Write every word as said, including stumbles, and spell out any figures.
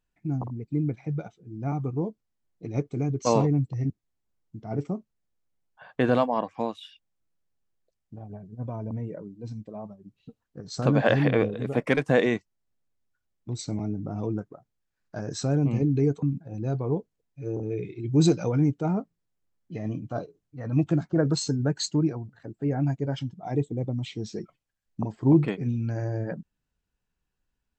احنا الاثنين بنحب أف- لعب الرعب. لعبت لعبة اه. سايلنت هيل، انت عارفها؟ ايه ده؟ لا ما اعرفهاش. لا لا، لعبة عالمية قوي، لازم تلعبها دي. طب سايلنت هيل دي بقى. فكرتها ايه؟ بص يا معلم بقى، هقول لك بقى. سايلنت مم. هيل ديت آه، لعبة رعب. آه، الجزء الأولاني بتاعها، يعني انت، يعني ممكن احكي لك بس الباك ستوري او الخلفية عنها كده عشان تبقى عارف اللعبة ماشية ازاي. المفروض اوكي. ان